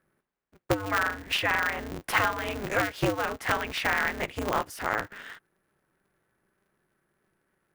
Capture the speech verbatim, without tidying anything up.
Boomer Sharon telling, or Hilo telling Sharon that he loves her.